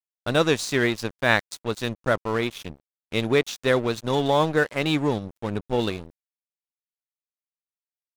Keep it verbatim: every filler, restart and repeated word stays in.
Another series of facts was in preparation, in which there was no longer any room for Napoleon.